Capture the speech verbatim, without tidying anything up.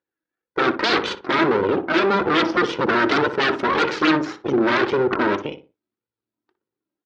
The approach, primarily, Alma Arthur should identify for excellence in writing poetry.